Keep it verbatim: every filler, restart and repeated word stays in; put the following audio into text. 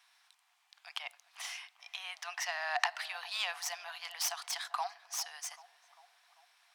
Ok. Et donc, euh, a priori, euh, vous aimeriez le sortir quand, ce, cette